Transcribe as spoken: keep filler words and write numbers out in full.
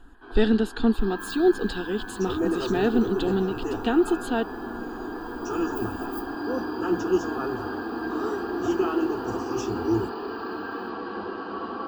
Während des Konfirmationsunterrichts machten sich Melvin und Dominik die ganze Zeit